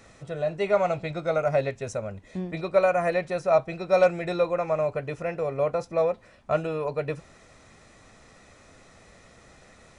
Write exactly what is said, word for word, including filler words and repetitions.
కొంచెం లెంతీగా మనం pink colour highlight చేసామండి. పింక్ కలర్ హైలైట్ చేస్తూ ఆ పింక్ కలర్ మిడిల్ లో కూడా మనం ఒక డిఫరెంట్ లోటస్ ఫ్లవర్ అండ్ ఒక డిఫరెంట్